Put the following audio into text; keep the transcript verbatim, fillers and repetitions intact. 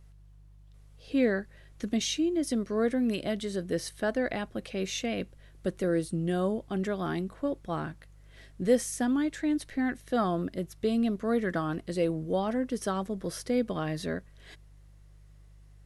Here, the machine is embroidering the edges of this feather applique shape, but there is no underlying quilt block. This semi-transparent film it's being embroidered on is a water-dissolvable stabilizer,